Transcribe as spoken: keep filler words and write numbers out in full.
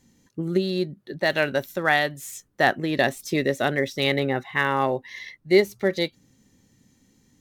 lead that are the threads that lead us to this understanding of how this particular